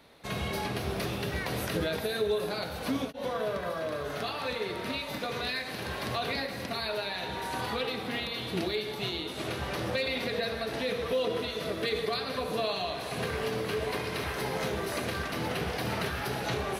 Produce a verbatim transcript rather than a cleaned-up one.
Grete will have two for Bali takes the match against Thailand, twenty-three to eighteen. Ladies and gentlemen, give both teams a big round of applause.